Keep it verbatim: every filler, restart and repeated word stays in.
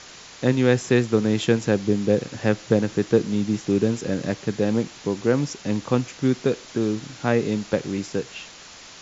N U S says donations have been be- have benefited needy students and academic programmes and contributed to high impact research